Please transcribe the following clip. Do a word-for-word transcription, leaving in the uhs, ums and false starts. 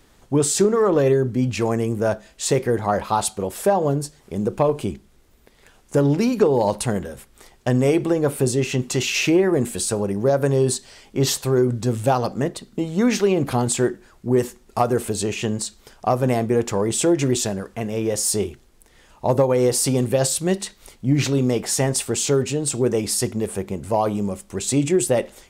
will sooner or later be joining the Sacred Heart Hospital felons in the pokey. The legal alternative, enabling a physician to share in facility revenues, is through development, usually in concert with other physicians, of an ambulatory surgery center, an A S C. Although A S C investment usually makes sense for surgeons with a significant volume of procedures that